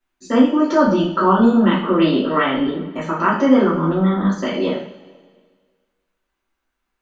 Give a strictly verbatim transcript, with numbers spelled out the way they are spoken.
Seguito di Colin McRae Rally e fa parte dell'omonima serie.